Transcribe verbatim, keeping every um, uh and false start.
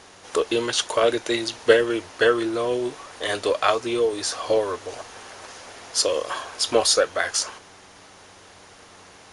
The image quality is very very low and the audio is horrible. So small setbacks.